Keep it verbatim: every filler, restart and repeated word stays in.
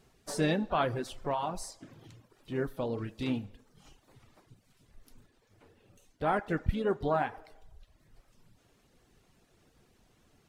Sin by his cross, dear fellow redeemed. Doctor Peter Black